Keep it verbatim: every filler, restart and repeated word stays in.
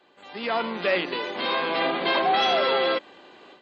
The unveiling.